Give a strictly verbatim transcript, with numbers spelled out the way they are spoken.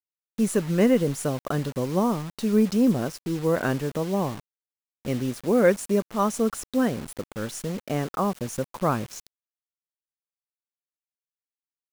He submitted himself under the law to redeem us who were under the law. In these words, the apostle explains the person and office of Christ.